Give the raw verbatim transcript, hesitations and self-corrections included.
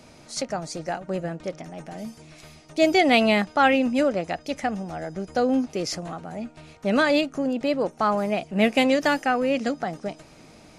စစ်ကောင်စီကဝေဖန်ပြစ်တင်လိုက်ပါတယ်။ပြင်သစ်နိုင်ငံပါရီမြို့လေကပြစ်ခတ်မှုမှာတော့လူသုံးဦးသေဆုံးသွားပါတယ်။မြန်မာအရေးကူညီပေးဖို့ပါဝင်တဲ့အမေရိကန်မျိုးသားကာကွယ်ရေးလုပ်ပိုင်ခွင့်